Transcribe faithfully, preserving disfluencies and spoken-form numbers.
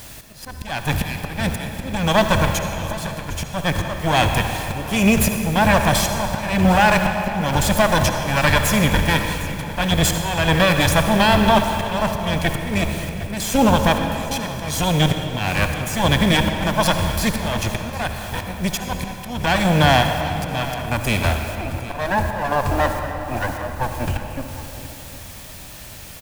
Sappiate che più del novanta per cento, forse le percentuali ancora più alte, di chi inizia a fumare la fa solo per emulare qualcuno, lo si fa da giovani, da ragazzini, perché il compagno di scuola alle medie sta fumando, allora fumi anche tu, quindi nessuno lo fa, c'è bisogno di fumare, attenzione, quindi è una cosa psicologica. Allora, diciamo che tu dai una alternativa.